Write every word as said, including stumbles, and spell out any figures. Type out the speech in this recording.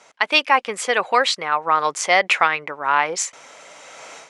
I think I can sit a horse now, Ronald said, trying to rise.